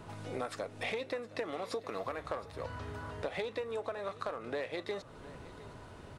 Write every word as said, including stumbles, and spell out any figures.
なんですか、閉店ってものすごくねお金かかるんですよ。だから閉店にお金がかかるんで、閉店